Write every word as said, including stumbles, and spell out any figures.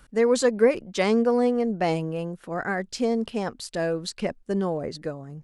There was a great jangling and banging, for our tin camp stoves kept the noise going.